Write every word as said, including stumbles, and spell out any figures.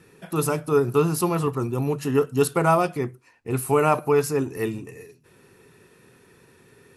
Exacto, exacto. Entonces eso me sorprendió mucho. Yo, yo esperaba que él fuera pues el, el,